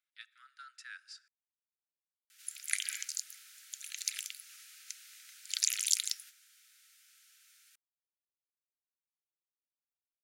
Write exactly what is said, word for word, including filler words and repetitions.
Edmond Dantes.